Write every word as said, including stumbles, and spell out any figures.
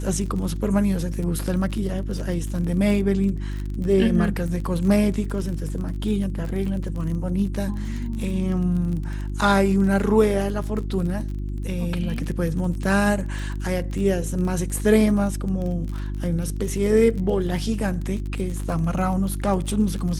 así como súper maniosa, te gusta el maquillaje, pues ahí están de Maybelline, de uh-huh. marcas de cosméticos, entonces te maquillan, te arreglan, te ponen bonita. Eh, hay una rueda de la fortuna eh, okay. en la que te puedes montar, hay actividades más extremas, como hay una especie de bola gigante que está amarrada a unos cauchos, no sé cómo se